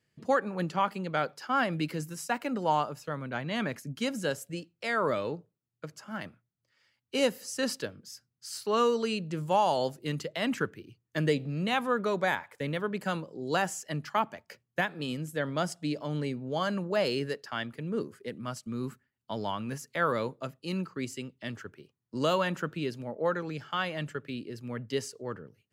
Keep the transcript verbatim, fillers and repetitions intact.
Important when talking about time because the second law of thermodynamics gives us the arrow of time. If systems slowly devolve into entropy and they never go back, they never become less entropic, that means there must be only one way that time can move. It must move along this arrow of increasing entropy. Low entropy is more orderly, high entropy is more disorderly.